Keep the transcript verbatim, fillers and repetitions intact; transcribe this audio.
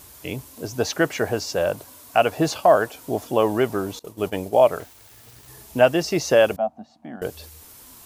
As the scripture has said, out of his heart will flow rivers of living water. Now this he said about the Spirit,